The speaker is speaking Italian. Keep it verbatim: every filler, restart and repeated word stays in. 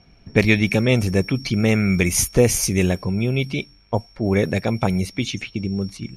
periodicamente da tutti i membri stessi della community oppure da campagne specifiche di Mozilla.